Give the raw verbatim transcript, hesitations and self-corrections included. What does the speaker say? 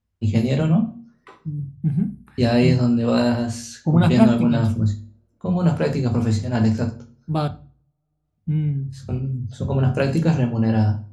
ingeniero, ¿no? Uh-huh. Y ahí es donde vas como cumpliendo algunas funciones. Como unas prácticas profesionales, exacto. Va. Mm. Son, son como unas prácticas remuneradas.